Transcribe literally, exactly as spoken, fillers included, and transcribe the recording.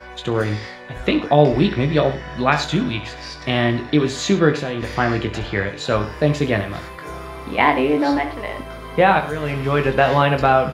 story, I think all week, maybe all last two weeks, and it was super exciting to finally get to hear it. So thanks again, Emma. Yeah, dude, don't mention it. Yeah, I really enjoyed it. That line about